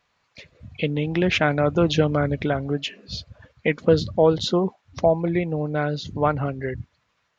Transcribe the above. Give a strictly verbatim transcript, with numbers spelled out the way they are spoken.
In English and other Germanic languages, it was also formerly known as one hundred.